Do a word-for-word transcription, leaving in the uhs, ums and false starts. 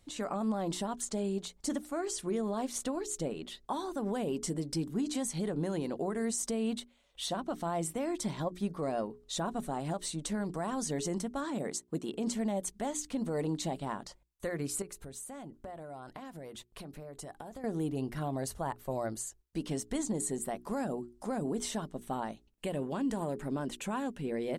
your online shop stage to the first real-life store stage, all the way to the did we just hit a million orders stage. Shopify's there to help you grow. Shopify helps you turn browsers into buyers with the internet's best converting checkout. thirty-six percent better on average compared to other leading commerce platforms. Because businesses that grow, grow with Shopify. Get a one dollar per month trial period